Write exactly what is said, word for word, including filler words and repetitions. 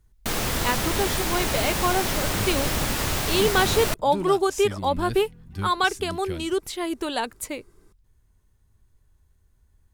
এতটা সময় ব্যয় করা সত্ত্বেও এই মাসের অগ্রগতির অভাবে আমার কেমন নিরুৎসাহিত লাগছে।